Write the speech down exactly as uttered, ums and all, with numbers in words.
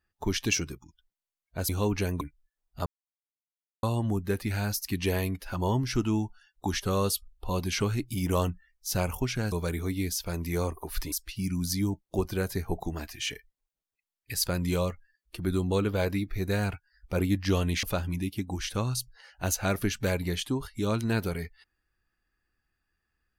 کشته شده بود. اسیرها و جنگل. اما مدتی هست که جنگ تمام شد و گشتاسپ پادشاه ایران سرخوش از داوری‌های اسفندیار گفتیم پیروزی و قدرت حکومتشه. اسفندیار که به دنبال وعده پدر برای جانش فهمیده که گشتاسپ از حرفش برگشته و خیال نداره